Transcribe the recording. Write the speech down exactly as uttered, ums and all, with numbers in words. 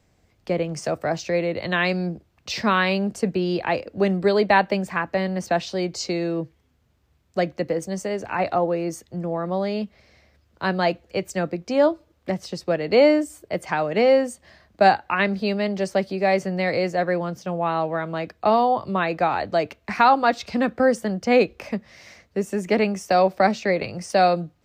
getting so frustrated. And I'm trying to be, I when really bad things happen, especially to like the businesses, I always normally, I'm like, it's no big deal. That's just what it is. It's how it is. But I'm human just like you guys. And there is every once in a while where I'm like, oh my God, like how much can a person take? This is getting so frustrating. So